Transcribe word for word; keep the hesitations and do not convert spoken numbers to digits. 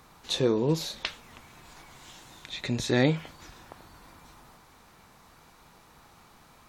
tools, as you can see.